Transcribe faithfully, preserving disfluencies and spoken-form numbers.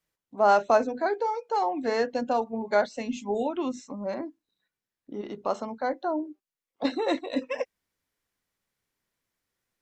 Vai, faz um cartão então, vê, tenta algum lugar sem juros, né? E, e passa no cartão.